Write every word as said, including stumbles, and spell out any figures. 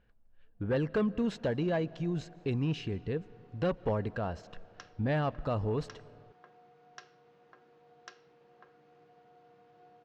Welcome to study I cues initiative the podcast. मैं आपका host